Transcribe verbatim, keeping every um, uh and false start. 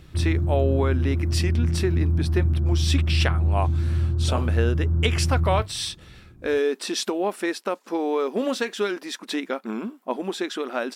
til at lægge titel til en bestemt musikgenre, som ja. havde det ekstra godt øh, til store fester på øh, homoseksuelle diskoteker. Mm. Og homoseksuelle har altid